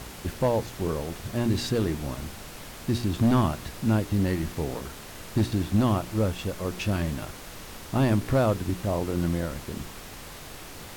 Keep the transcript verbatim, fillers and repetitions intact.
a false world and a silly one. This is not nineteen eighty-four. This is not Russia or China. I am proud to be called an American.